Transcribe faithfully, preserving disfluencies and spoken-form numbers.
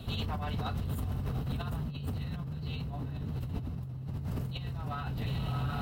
に停まります。今のじゅうろくじごふん。入場はじゅう